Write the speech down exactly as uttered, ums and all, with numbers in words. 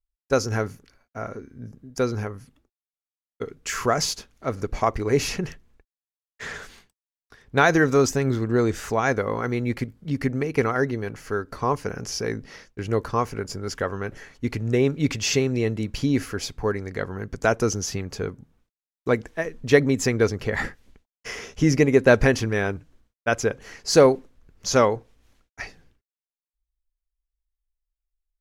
doesn't have uh, doesn't have trust of the population. Neither of those things would really fly, though. I mean, you could you could make an argument for confidence, say there's no confidence in this government. You could name you could shame the N D P for supporting the government, but that doesn't seem to, like, Jagmeet Singh doesn't care. He's going to get that pension, man. That's it. So so